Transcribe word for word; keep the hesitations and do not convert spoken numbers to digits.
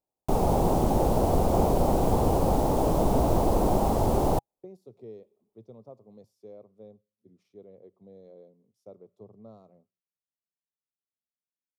Penso che avete notato come serve riuscire e come serve tornare